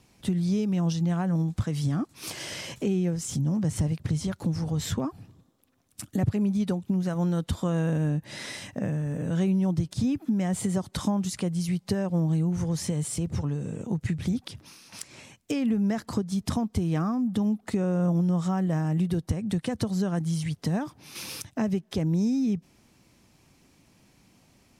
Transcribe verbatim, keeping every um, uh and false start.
atelier, mais en général, on prévient. Et euh, sinon, bah, c'est avec plaisir qu'on vous reçoit. L'après-midi, donc, nous avons notre euh, euh, réunion d'équipe, mais à seize heures trente jusqu'à dix-huit heures, on réouvre au C S C pour le, au public. Et le mercredi trente et un, donc, euh, on aura la ludothèque de quatorze heures à dix-huit heures avec Camille et